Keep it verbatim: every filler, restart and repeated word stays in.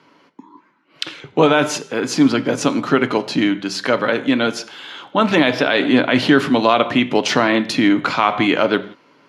Well, that's it seems like that's something critical to discover. I, you know, it's one thing I, th- I, you know, I hear from a lot of people trying to copy other